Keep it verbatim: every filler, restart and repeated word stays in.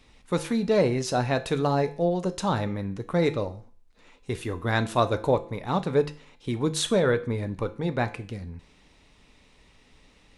For three days I had to lie all the time in the cradle. If your grandfather caught me out of it, he would swear at me and put me back again.